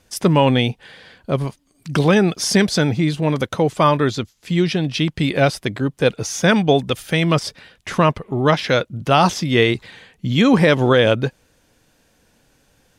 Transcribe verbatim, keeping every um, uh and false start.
testimony of Glenn Simpson. He's one of the co-founders of Fusion G P S, the group that assembled the famous Trump-Russia dossier. You have read